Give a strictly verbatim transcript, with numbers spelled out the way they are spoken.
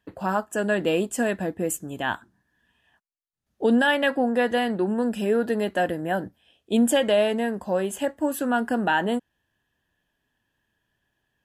과학저널 네이처에 발표했습니다. 온라인에 공개된 논문 개요 등에 따르면 인체 내에는 거의 세포수만큼 많은